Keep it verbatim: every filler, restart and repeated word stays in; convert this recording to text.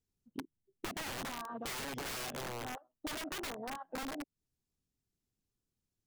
ยาดอกยาเออแล้วมันก็บอกว่าแล้วมัน